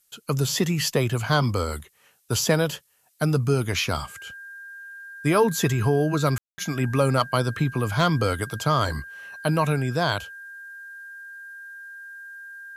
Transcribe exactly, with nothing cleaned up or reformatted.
of the city-state of Hamburg, the Senate and the Bürgerschaft. The old city hall was unfortunately blown up by the people of Hamburg at the time, and not only that,